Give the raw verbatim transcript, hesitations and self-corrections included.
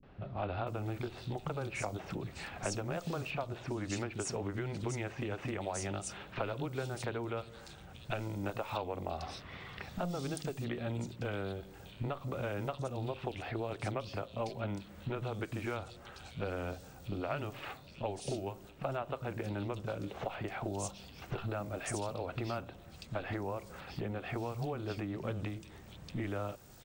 على هذا المجلس من قبل الشعب السوري. عندما يقبل الشعب السوري بمجلس أو ببنية سياسية معينة فلا بد لنا كدولة أن نتحاور معها. أما بالنسبة لأن نقبل أو نرفض الحوار كمبدأ أو أن نذهب باتجاه العنف أو القوة، فأنا أعتقد بأن المبدأ الصحيح هو استخدام الحوار أو اعتماد الحوار، لأن الحوار هو الذي يؤدي إلى